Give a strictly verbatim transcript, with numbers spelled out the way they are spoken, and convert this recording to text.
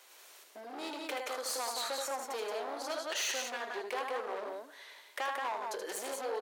mille quatre cent soixante et onze chemin de Garolon, quarante zéro